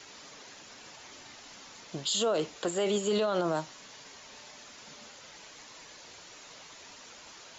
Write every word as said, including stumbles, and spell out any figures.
Джой, позови Зеленого.